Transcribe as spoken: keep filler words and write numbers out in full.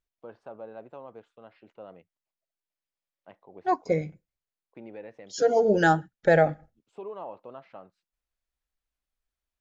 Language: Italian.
per salvare la vita a una persona scelta da me. Ecco, questo qua. Ok, Quindi, per esempio, solo una però. solo una volta, una chance.